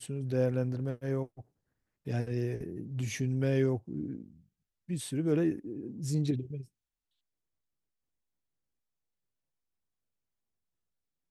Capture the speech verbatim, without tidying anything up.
değerlendirme yok. Yani düşünme yok. Bir sürü böyle e, zincir.